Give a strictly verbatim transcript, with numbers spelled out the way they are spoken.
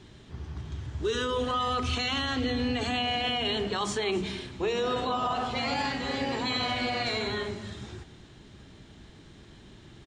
We'll walk hand in hand. Y'all sing. We'll walk hand in hand.